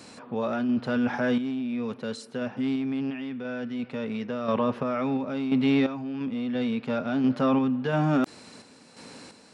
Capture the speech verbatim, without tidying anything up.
وأنت الحيي تستحي من عبادك إذا رفعوا أيديهم إليك أن تردها